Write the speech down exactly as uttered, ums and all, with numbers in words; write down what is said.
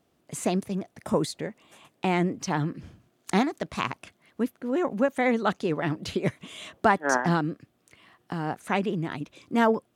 Same thing at the coaster, and um, and at the Pack. We've, we're we're very lucky around here. But sure. um, uh, Friday night. Now,